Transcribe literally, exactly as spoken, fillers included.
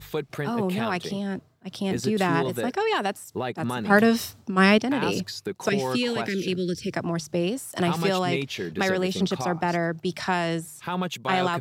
footprint oh, accounting. Oh, no, I can't. I can't do that. It's like, oh, yeah, that's, like that's money, part of my identity. So I feel like I'm able to take up more space, and I feel like my relationships are better because I allow